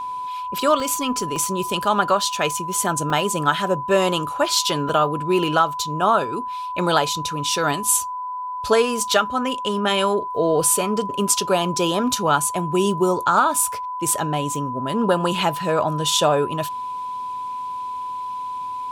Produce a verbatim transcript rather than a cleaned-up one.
If you're listening to this and you think, oh my gosh, Tracy, this sounds amazing. I have a burning question that I would really love to know in relation to insurance, please jump on the email or send an Instagram D M to us and we will ask this amazing woman when we have her on the show in a